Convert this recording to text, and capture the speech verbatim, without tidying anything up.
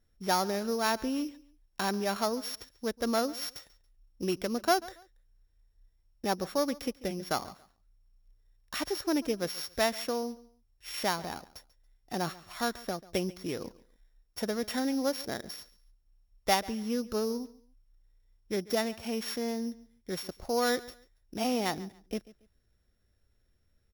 Y'all know who I be? I'm your host with the most, Mika McCook. Now before we kick things off, I just want to give a special shout out and a heartfelt thank you to the returning listeners. That be you, boo. Your dedication, your support, man, it